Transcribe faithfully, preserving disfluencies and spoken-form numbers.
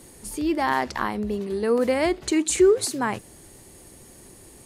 See that I'm being loaded to choose my